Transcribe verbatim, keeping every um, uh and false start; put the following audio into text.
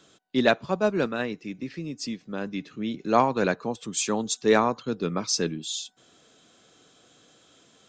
Il a probablement été définitivement détruit lors de la construction du théâtre de Marcellus.